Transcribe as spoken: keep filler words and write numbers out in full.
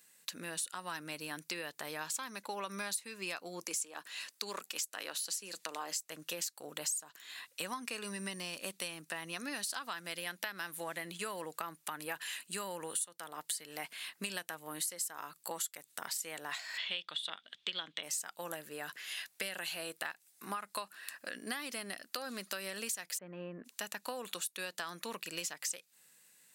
myös avainmedian työtä ja saimme kuulla myös hyviä uutisia Turkista, jossa siirtolaisten keskuudessa evankeliumi menee eteenpäin ja myös avainmedian tämän vuoden joulukampanja Joulu sotalapsille, millä tavoin se saa koskettaa siellä heikossa tilanteessa olevia perheitä. Marko, näiden toimintojen lisäksi niin tätä koulutustyötä on Turkin lisäksi